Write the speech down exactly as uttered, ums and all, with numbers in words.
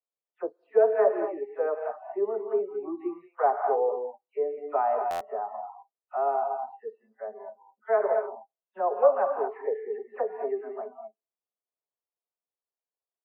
So just as easy to set up a seamlessly looping fractal inside Delta. Uh, just incredible. Incredible. Now, one last little trick here. This technically isn't like